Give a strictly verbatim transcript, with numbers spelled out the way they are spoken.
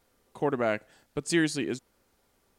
quarterback. But seriously, is